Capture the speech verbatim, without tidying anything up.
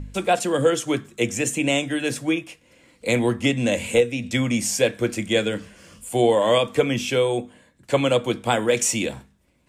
I got to rehearse with Existing Anger this week, and we're getting a heavy-duty set put together for our upcoming show coming up with Pyrexia.